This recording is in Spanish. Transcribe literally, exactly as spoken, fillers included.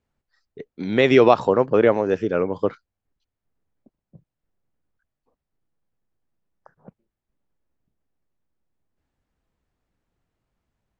Medio bajo, ¿no? Podríamos decir, a lo mejor.